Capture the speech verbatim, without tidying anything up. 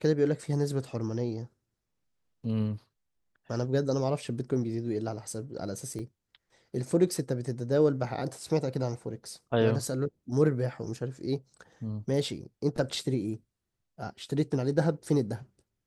كده بيقول لك فيها نسبة حرمانية. امم. فانا بجد انا ما اعرفش البيتكوين بيزيد ويقل على حساب على اساس ايه. الفوركس انت بتتداول بح... انت سمعت اكيد عن الفوركس، يعني ايوه. ناس قالوا لك مربح ومش عارف ايه. امم. ماشي، انت بتشتري ايه؟ آه، اشتريت من عليه ذهب، فين الذهب؟